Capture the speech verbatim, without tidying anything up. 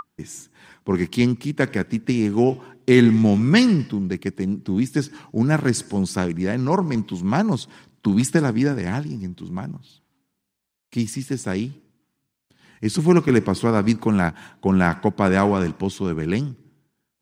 Porque quién quita que a ti te llegó el momentum de que te, tuviste una responsabilidad enorme en tus manos. Tuviste la vida de alguien en tus manos. ¿Qué hiciste ahí? Eso fue lo que le pasó a David con la, con la copa de agua del pozo de Belén.